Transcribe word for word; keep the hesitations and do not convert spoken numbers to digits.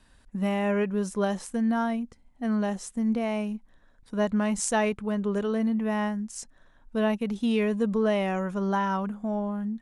There it was less than night and less than day, so that my sight went little in advance, but I could hear the blare of a loud horn.